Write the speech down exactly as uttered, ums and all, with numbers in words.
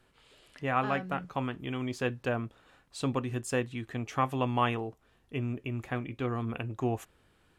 Yeah, I like um, that comment. You know, when he said um, somebody had said you can travel a mile in, in County Durham and go